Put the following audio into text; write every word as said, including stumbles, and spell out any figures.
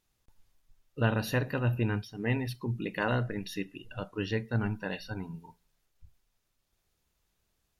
La recerca de finançament és complicada al principi, el projecte no interessa a ningú.